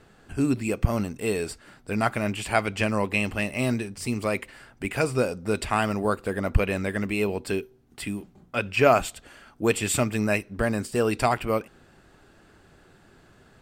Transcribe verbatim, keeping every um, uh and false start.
who the opponent is. They're not going to just have a general game plan, and it seems like because the the time and work they're going to put in, they're going to be able to to adjust, which is something that Brandon Staley talked about